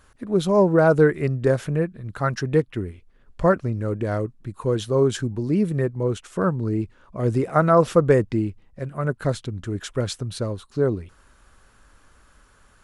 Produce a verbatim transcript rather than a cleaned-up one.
It was all rather indefinite and contradictory, partly, no doubt, because those who believe in it most firmly are the analphabeti and unaccustomed to express themselves clearly.